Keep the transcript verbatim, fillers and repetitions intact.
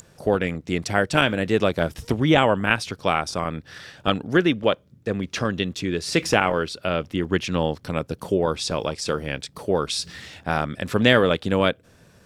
recording the entire time. And I did like a three hour masterclass on, on really what then we turned into the six hours of the original kind of the core Sell It Like Sirhan course. Um, and from there, we're like, you know what?